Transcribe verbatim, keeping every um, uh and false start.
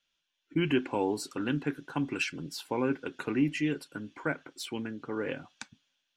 Hudepohl's Olympic accomplishments followed a collegiate and prep swimming career.